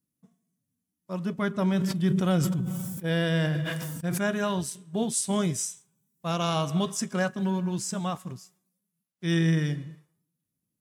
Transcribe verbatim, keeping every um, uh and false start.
para o Departamento de Trânsito, é, refere aos bolsões para as motocicletas no, nos semáforos. E